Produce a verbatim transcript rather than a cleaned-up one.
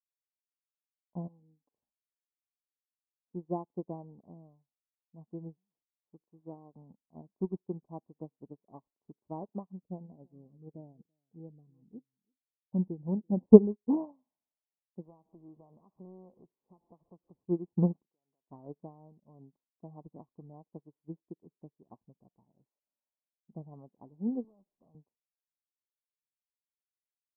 Und sie sagte dann, äh, nachdem ich sozusagen äh, zugestimmt hatte, dass wir das auch zu zweit machen können, also nur der Ehemann und ich und den Hund natürlich, sagte sie dann, ach nee, ich habe doch das Gefühl, ich möchte dabei sein. Und dann habe ich auch gemerkt, dass es wichtig ist, dass sie auch mit dabei ist. Und dann haben wir uns alle hingesetzt und